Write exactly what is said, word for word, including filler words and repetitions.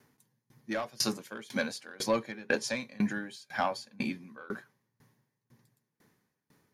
The office of the First Minister is located at Saint Andrew's House in Edinburgh.